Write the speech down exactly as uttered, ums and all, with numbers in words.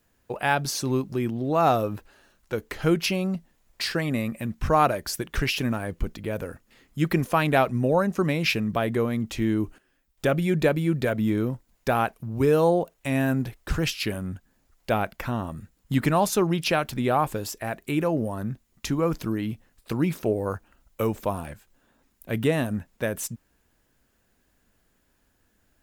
absolutely love the coaching, training, and products that Christian and I have put together. You can find out more information by going to w w w dot will and christian dot com. You can also reach out to the office at eight oh one, two oh three, three four oh five. Again, that's